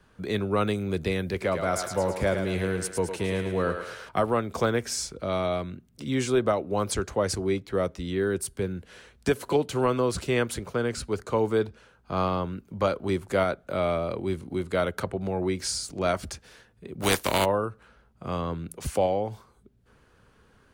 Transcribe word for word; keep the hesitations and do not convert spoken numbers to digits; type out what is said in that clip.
in running the Dan Dickau Basketball Academy here in Spokane, where I run clinics um, usually about once or twice a week throughout the year. It's been difficult to run those camps and clinics with COVID, um, but we've got uh, we've we've got a couple more weeks left with our um, fall